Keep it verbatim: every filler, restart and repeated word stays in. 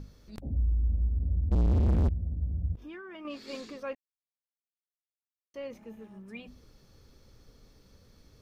hear anything because I says because the wreath